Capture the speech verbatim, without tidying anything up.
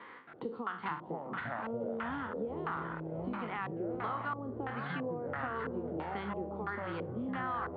to contact them. I mean, yeah, yeah. You can add your logo inside the Q R code. You can send your card via email or